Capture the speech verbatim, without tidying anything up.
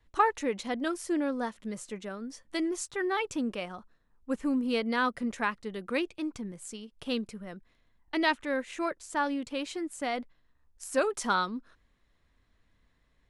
Partridge had no sooner left Mister Jones than Mister Nightingale, with whom he had now contracted a great intimacy, came to him, and after a short salutation said, "So, Tom,